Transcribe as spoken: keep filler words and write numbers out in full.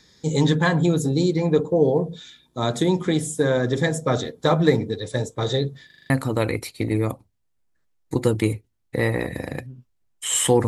In Japan, he was leading the call uh, to increase uh, defense budget, doubling the defense budget. Ne kadar etkiliyor? Bu da bir eee sorun.